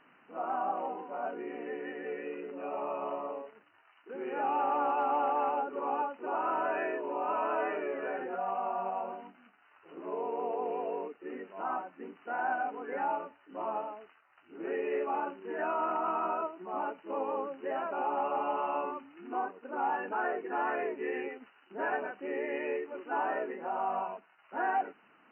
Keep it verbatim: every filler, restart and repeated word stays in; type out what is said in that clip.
Never keep the sliding up.